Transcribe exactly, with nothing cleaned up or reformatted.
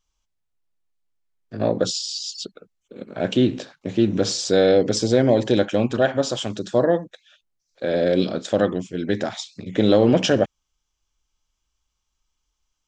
اه بس اكيد اكيد، بس بس زي ما قلت لك، لو انت رايح بس عشان تتفرج، آه، لا اتفرج في البيت احسن. لكن لو الماتش هيبقى